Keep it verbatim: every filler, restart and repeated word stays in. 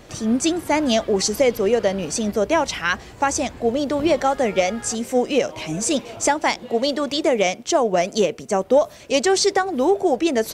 停经三年、五十岁左右的女性做调查，发现骨密度越高的人肌肤越有弹性，相反，骨密度低的人皱纹也比较多。也就是当颅骨变得